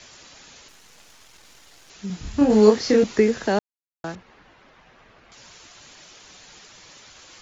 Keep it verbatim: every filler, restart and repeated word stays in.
В общем, ты хороша.